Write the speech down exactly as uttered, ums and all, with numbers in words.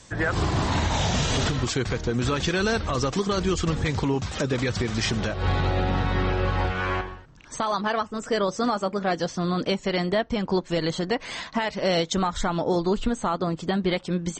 Bütün bu söhbət və müzakirələr Azadlıq Radiosunun Pen Klub ədəbiyyat verilişində. Salam, hər vaxtınız xeyir olsun. Azadlıq Radiosunun efirində Pen Klub verilişidir. Hər e, cümə axşamı olduğu kimi saat on ikidən birə kimi biz